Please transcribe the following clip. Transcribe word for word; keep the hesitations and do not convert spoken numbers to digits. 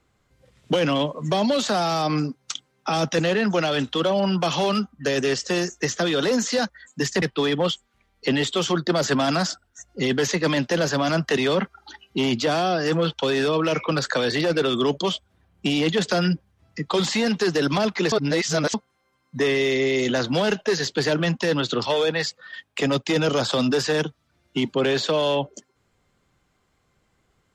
Bueno, vamos a, a tener en Buenaventura un bajón de, de, este, de esta violencia, de este que tuvimos en estas últimas semanas, eh, básicamente en la semana anterior, y ya hemos podido hablar con las cabecillas de los grupos y ellos están conscientes del mal que les están haciendo, de las muertes, especialmente de nuestros jóvenes que no tienen razón de ser, y por eso